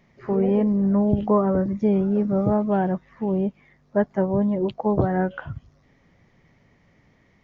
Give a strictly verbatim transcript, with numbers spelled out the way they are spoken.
bapfuye n ubwo ababyeyi baba barapfuye batabonye uko baraga